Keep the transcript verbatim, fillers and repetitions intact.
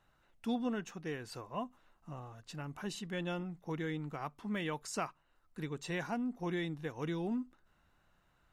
두 분을 초대해서 어, 지난 팔십여 년 고려인과 아픔의 역사, 그리고 제한 고려인들의 어려움,